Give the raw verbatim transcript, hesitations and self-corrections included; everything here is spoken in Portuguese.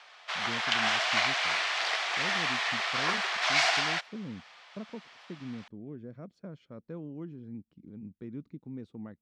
dentro do marketing digital. O algoritmo para esse público ele é excelente. Para qualquer segmento hoje, é raro você achar, até hoje, em que- no período que começou o marketing